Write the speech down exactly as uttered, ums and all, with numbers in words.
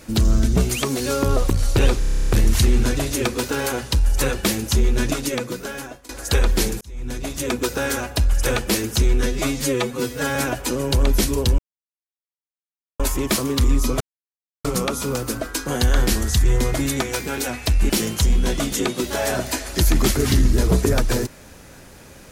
Money for me low. Step plenty na D J Gotaya. Step plenty na D J Gotaya. Step plenty na D J Gotaya. Step plenty na D J Gotaya. Don't want to go home. See family so also other. My atmosphere will be a dollar. Step plenty na D J Gotaya. If you go pay me, I go pay attention.